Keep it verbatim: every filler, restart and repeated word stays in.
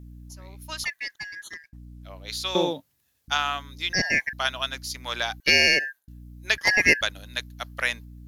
So, full support naman sila. Okay, so, um, yun yung paano ka nagsimula. Eh, nag-okay ba nun? Nag-apprend